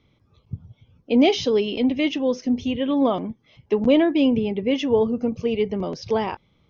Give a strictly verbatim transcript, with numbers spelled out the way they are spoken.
Initially, individuals competed alone, the winner being the individual who completed the most laps.